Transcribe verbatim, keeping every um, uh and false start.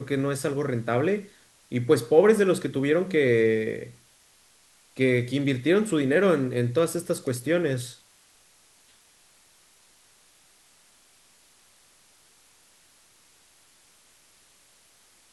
que no es algo rentable. Y pues pobres de los que tuvieron que, que, que invirtieron su dinero en, en todas estas cuestiones.